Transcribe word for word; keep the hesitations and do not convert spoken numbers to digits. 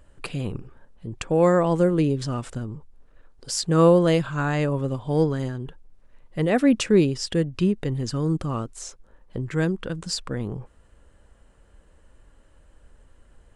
came and tore all their leaves off them. The snow lay high over the whole land, and every tree stood deep in his own thoughts and dreamt of the spring.